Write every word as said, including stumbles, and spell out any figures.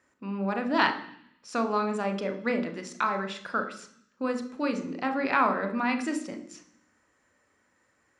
What of that? So long as I get rid of this Irish curse, who has poisoned every hour of my existence."